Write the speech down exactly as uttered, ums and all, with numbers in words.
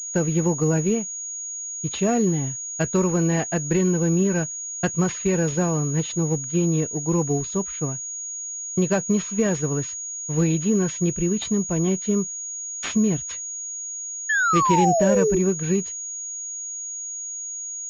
что в его голове печальная, оторванная от бренного мира атмосфера зала ночного бдения у гроба усопшего никак не связывалась воедино с непривычным понятием «смерть». Ведь Рентаро привык жить